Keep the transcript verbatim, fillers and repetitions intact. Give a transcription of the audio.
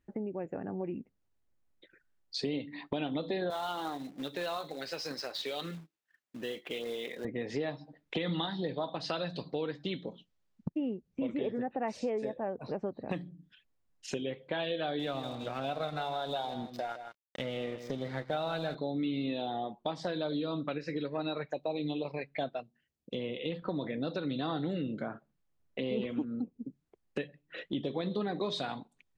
igual se van a morir. Sí, bueno, ¿no te da, no te daba como esa sensación de que, de que decías, ¿qué más les va a pasar a estos pobres tipos? Sí, sí, sí, Porque era una tragedia se, tras, tras otra. se les cae el avión, los agarra una avalancha, eh, se les acaba la comida, pasa el avión, parece que los van a rescatar y no los rescatan. Eh, es como que no terminaba nunca. Eh, te- y te cuento una cosa.